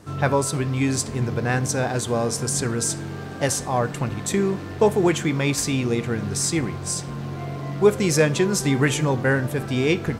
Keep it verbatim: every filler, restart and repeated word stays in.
have also been used in the Bonanza as well as the Cirrus S R twenty-two, both of which we may see later in the series. With these engines, the original Baron fifty-eight could